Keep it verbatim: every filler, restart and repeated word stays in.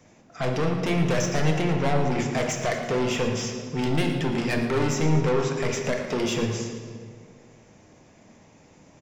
I don't think there's anything wrong with expectations. We need to be embracing those expectations.